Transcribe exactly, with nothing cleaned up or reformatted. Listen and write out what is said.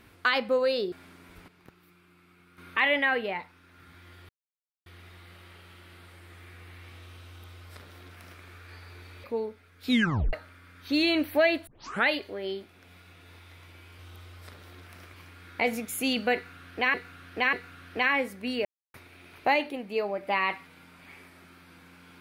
I believe. I don't know yet. Cool. He, he inflates slightly, as you can see, but not not not his beard. But I can deal with that.